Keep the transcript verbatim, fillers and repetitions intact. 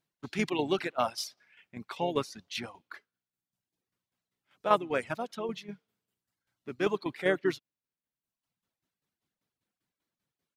for people to look at us and call us a joke. By the way, have I told you the biblical characters